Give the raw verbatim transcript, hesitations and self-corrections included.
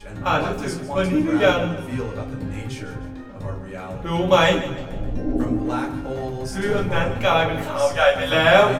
อ่านหนังสือวันนี้หรือยังรู้ไหมเรื่องนั้นกลายเป็นข่าวใหญ่ไปแล้ว